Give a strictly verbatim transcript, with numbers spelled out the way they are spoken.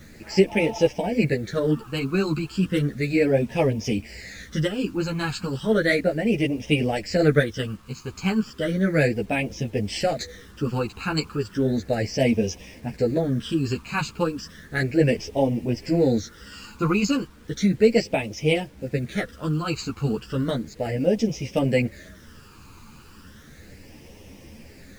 Cypriots have finally been told they will be keeping the euro currency. Today was a national holiday, but many didn't feel like celebrating. It's the tenth day in a row the banks have been shut to avoid panic withdrawals by savers, after long queues at cash points and limits on withdrawals. The reason? The two biggest banks here have been kept on life support for months by emergency funding